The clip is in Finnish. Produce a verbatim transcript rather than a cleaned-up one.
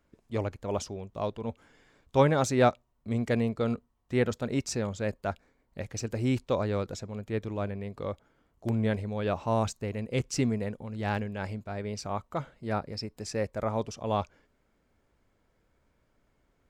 jollakin tavalla suuntautunut. Toinen asia, minkä niin kuin tiedostan itse, on se, että ehkä sieltä hiihtoajoilta semmoinen tietynlainen niin kuin kunnianhimo ja haasteiden etsiminen on jäänyt näihin päiviin saakka. Ja, ja sitten se, että rahoitusala